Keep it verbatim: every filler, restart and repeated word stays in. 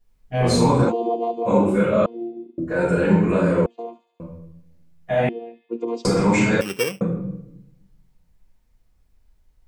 بس ايوه. هو كان أول فرقة، كانت الأيام كلها هيرو. ايوه. ما لهمش حاجة قبل كده.